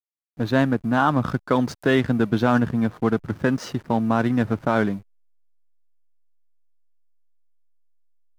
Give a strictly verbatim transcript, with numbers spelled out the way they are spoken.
We zijn met name gekant tegen de bezuinigingen voor de preventie van mariene vervuiling.